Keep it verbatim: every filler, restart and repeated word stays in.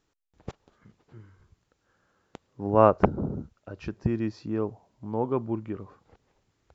Влад, а четыре съел много бургеров?